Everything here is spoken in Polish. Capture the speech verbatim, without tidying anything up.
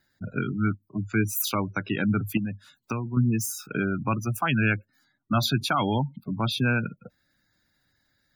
wystrzał takiej endorfiny. To ogólnie jest bardzo fajne, jak nasze ciało to właśnie